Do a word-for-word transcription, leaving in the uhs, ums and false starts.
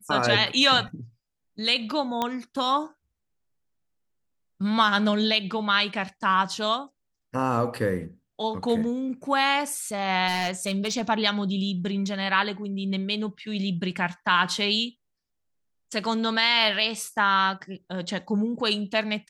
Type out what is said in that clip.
Ah, cioè, ecco. Io leggo molto, ma non leggo mai cartaceo. Ah, ok. O okay. Comunque, se, se invece parliamo di libri in generale, quindi nemmeno più i libri cartacei, secondo me resta, cioè comunque internet